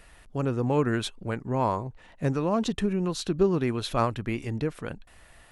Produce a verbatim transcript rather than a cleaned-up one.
One of the motors went wrong, and the longitudinal stability was found to be indifferent.